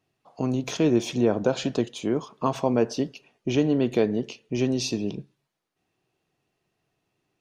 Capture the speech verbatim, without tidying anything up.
On y crée des filières d'architecture, informatique, génie mécanique, génie civil.